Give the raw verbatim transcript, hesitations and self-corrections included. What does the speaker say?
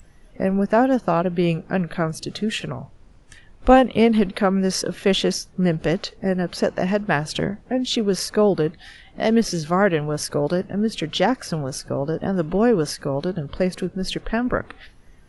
and without a thought of being unconstitutional. But in had come this officious limpet, and upset the headmaster, and she was scolded, and Missus Varden was scolded, and Mister Jackson was scolded, and the boy was scolded, and placed with Mister Pembroke.